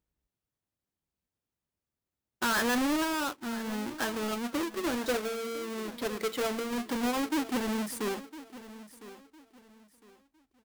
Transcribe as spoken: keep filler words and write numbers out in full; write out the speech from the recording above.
Ah, la mia, mm, allora, un tempo mangiavo, cioè mi piaceva molto molto il tiramisù.